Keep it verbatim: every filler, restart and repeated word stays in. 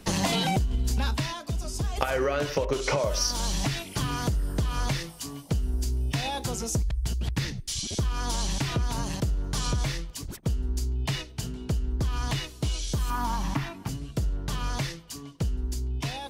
I run for good cause.